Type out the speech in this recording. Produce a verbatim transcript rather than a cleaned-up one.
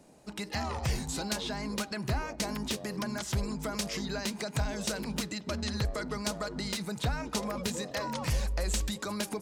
It out. Sun a shine, but them dark and chip man a swing from tree like a Tarzan with it, but the left a ground a brad even can't come and visit. Eh. S P come make me